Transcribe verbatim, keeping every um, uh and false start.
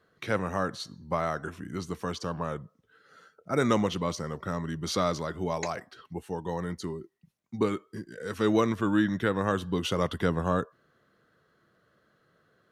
Kevin Hart's biography. This is the first time I I didn't know much about stand-up comedy besides like who I liked before going into it. But if it wasn't for reading Kevin Hart's book, shout out to Kevin Hart,